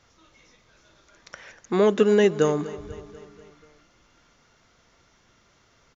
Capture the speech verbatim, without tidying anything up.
модульный дом